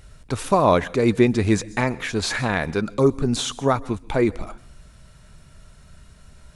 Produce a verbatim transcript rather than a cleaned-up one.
Defarge gave in to his anxious hand an open scrap of paper.